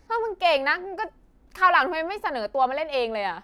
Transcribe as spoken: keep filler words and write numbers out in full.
ถ้ามึงเก่งนะก็คราวหลังทำไมไม่เสนอตัวมาเล่นเองเลยอะ